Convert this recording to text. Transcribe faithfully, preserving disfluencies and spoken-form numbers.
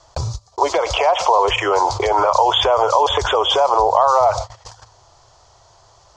we've got a cash flow issue in in oh seven, oh six, oh seven. Our uh,